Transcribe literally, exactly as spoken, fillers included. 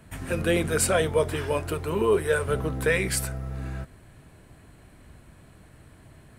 And then decide what you want to do. You have a good taste.